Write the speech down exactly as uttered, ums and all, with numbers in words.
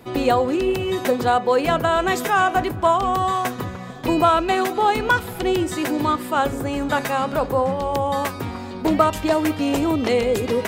Piauí, canja boiada na estrada de pó. Bumba meu boi mafrense rumo à fazenda Cabrobó. Bumba Piauí pioneiro,